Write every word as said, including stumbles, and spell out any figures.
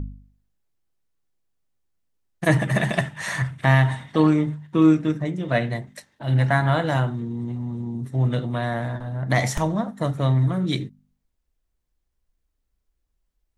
À, tôi tôi tôi thấy như vậy này. Ờ, người ta nói là ừm, phụ nữ mà đẻ xong á thường thường nó dị